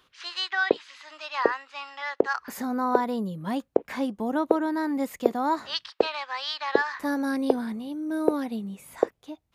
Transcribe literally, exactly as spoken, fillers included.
指示通り進んでりゃ安全ルート。その割に毎回ボロボロなんですけど。生きてればいいだろ。たまには任務終わりに酒。